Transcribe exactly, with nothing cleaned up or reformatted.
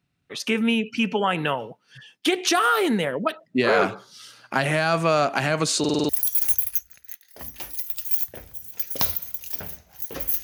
Give me people I know. Get Ja in there. What? Yeah, uh, I have a. I have a solution.